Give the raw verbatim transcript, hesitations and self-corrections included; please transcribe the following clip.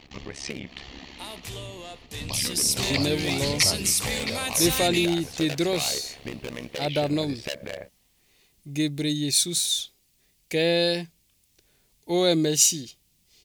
received. Benevolent, Befali Tedros Adhanom Ghebreyesus, que O M S